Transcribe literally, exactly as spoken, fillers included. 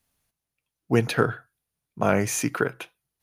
Winter, my secret.